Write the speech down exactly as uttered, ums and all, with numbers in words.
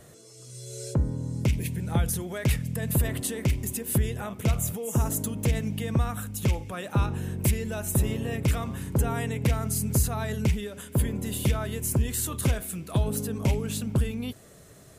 Ich bin also weg, dein Fact-Check ist hier fehl am Platz. Wo hast du denn gemacht? Jo, bei Attilas Telegram. Deine ganzen Zeilen hier find ich ja jetzt nicht so treffend. Aus dem Ocean bring ich